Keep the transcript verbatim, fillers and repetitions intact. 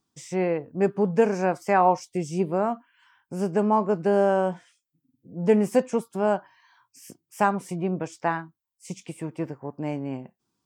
ще ме поддържа все още жива, за да мога да, да не се чувства само с един баща. Всички си отидаха от нейния